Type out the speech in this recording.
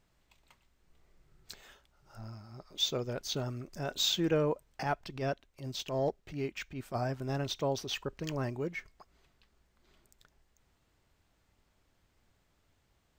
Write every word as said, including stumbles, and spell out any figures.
Uh, so that's um, uh, sudo apt-get install P H P five, and that installs the scripting language.